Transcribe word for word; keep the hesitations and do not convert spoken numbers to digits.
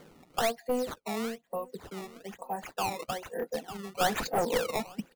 Parkview only focuses is classified as urban and the rest are rural.